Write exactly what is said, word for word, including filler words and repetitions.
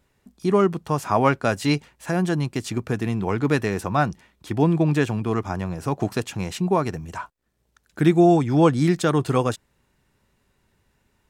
일월부터 사월까지 사연자님께 지급해드린 월급에 대해서만 기본공제 정도를 반영해서 국세청에 신고하게 됩니다. 그리고 유월 이일자로 들어가시